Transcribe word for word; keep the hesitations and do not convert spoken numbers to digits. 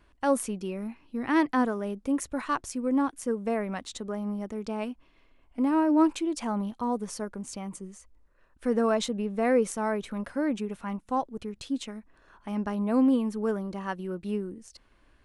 Elsie dear, your Aunt Adelaide thinks perhaps you were not so very much to blame the other day, and now I want you to tell me all the circumstances. For though I should be very sorry to encourage you to find fault with your teacher, I am by no means willing to have you abused."